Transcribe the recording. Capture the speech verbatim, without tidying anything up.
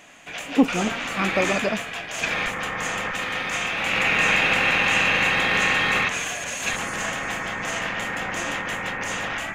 Uh, santai banget ya.